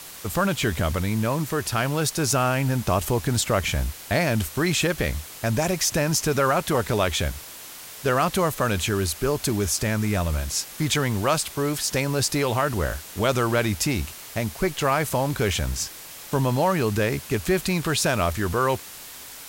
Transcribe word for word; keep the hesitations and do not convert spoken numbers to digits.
The furniture company known for timeless design and thoughtful construction and free shipping, and that extends to their outdoor collection. Their outdoor furniture is built to withstand the elements, featuring rust-proof stainless steel hardware, weather-ready teak, and quick-dry foam cushions. For Memorial Day, get fifteen percent off your Burrow